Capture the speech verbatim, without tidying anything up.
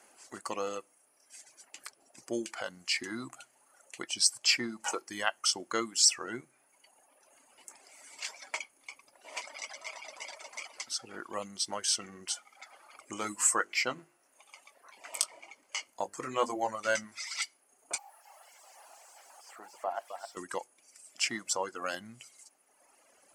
we've got a ball pen tube, which is the tube that the axle goes through. So that it runs nice and low friction. I'll put another one of them through the back, so we've got tubes either end.